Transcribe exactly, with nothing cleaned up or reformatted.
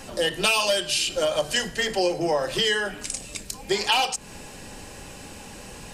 acknowledge uh, a few people who are here. The out